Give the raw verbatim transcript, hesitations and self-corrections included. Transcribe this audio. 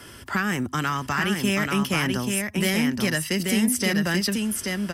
Prime on all body Prime care and candles. Care and then candles. Get a fifteen stem bunch of